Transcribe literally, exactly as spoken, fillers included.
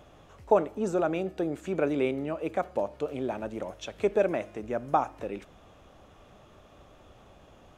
con isolamento in fibra di legno e cappotto in lana di roccia, che permette di abbattere il